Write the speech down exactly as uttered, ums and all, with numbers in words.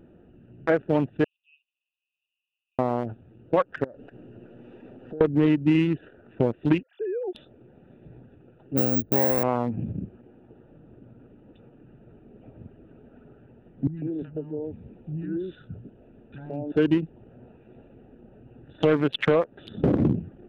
F one fifty uh, work truck. Ford made these for fleet sales and for um, municipal use, town city, service trucks.